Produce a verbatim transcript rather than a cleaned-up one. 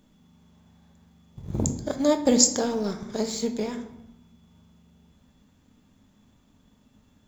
она пристала от себя